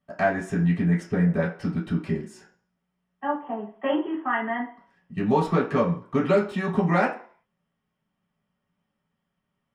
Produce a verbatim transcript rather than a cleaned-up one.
Allison, you can explain that to the two kids. Okay. Thank you, Simon. You're most welcome. Good luck to you. Congrats.